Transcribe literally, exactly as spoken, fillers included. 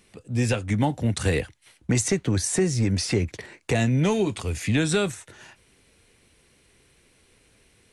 des arguments contraires. Mais c'est au seizième siècle qu'un autre philosophe